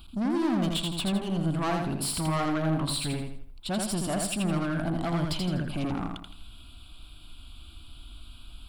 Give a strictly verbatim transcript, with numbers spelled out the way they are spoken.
Lily and Mitchell turned into the dry goods store on Randall Street, just as Esther Miller and Ella Taylor came out.